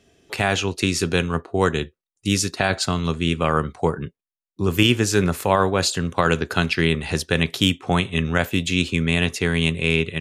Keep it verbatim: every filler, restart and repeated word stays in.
Casualties have been reported. These attacks on Lviv are important. Lviv is in the far western part of the country and has been a key point in refugee humanitarian aid and